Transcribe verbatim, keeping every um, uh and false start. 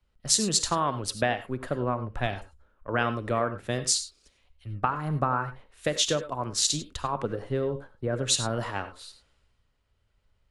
As soon as Tom was back, we cut along the path, around the garden fence, and by and by fetched up on the steep top of the hill the other side of the house.